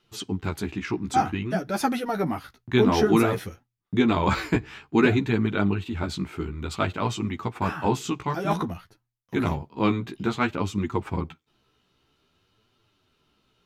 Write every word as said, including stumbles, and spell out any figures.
um tatsächlich Schuppen zu ah, kriegen. Ja, das habe ich immer gemacht. Genau. Und schön oder, Seife. Genau. Oder ja. hinterher mit einem richtig heißen Föhn. Das reicht aus, um die Kopfhaut ah, auszutrocknen. Habe ich auch gemacht. Okay. Genau. Und das reicht aus, um die Kopfhaut